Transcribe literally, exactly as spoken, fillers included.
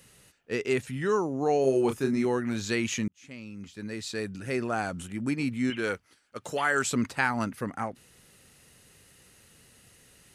If your role within the organization changed and they said, hey, Labs, we need you to acquire some talent from out